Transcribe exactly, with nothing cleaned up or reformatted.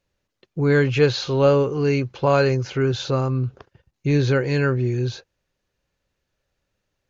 we're just slowly plodding through some user interviews.